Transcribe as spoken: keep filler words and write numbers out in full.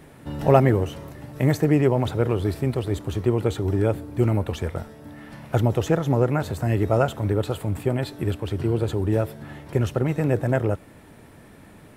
Hola amigos, en este vídeo vamos a ver los distintos dispositivos de seguridad de una motosierra. Las motosierras modernas están equipadas con diversas funciones y dispositivos de seguridad que nos permiten detenerla.